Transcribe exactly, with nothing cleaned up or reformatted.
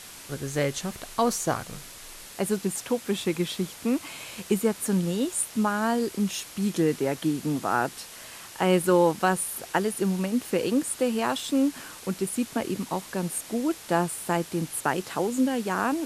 unsere Gesellschaft aussagen. Also dystopische Geschichten ist ja zunächst mal ein Spiegel der Gegenwart. Also was alles im Moment für Ängste herrschen. Und das sieht man eben auch ganz gut, dass seit den zweitausender Jahren